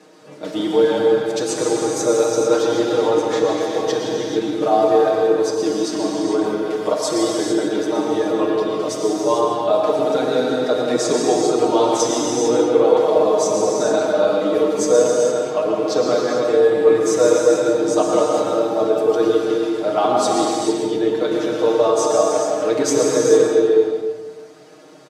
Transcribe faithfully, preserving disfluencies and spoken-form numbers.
vývoje v České republice se daří trvale zvyšovat počet lidí, kteří právě v oblasti výzkumu a vývoje pracují, takže ten význam je velký a stoupá. Pochopitelně tady nejsou pouze domácí úlohy pro samotné výrobce, ale potřebujeme je velice zabrat na vytvoření rámcových podmínek, ať už je to otázka legislativy,